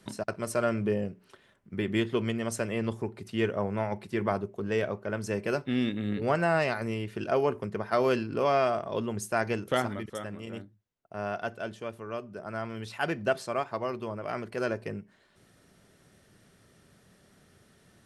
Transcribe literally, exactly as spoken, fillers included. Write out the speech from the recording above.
ساعات مثلا ب... ب... بيطلب مني مثلا ايه نخرج كتير او نقعد كتير بعد الكلية او كلام زي كده. امم. وانا يعني في الاول كنت بحاول اللي هو اقول له مستعجل صاحبي فاهمك فاهمك مستنيني. يعني. آه، اتقل شوية في الرد، انا مش حابب ده بصراحة برضو وانا بعمل كده، لكن